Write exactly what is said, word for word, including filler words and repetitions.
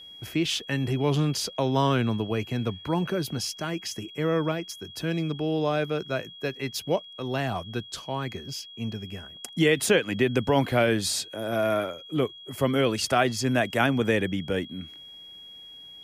fish, and he wasn't alone on the weekend. The Broncos' mistakes, the error rates, the turning the ball over, that, that it's what allowed the Tigers into the game. Yeah, it certainly did. The Broncos, uh, look, from early stages in that game, were there to be beaten.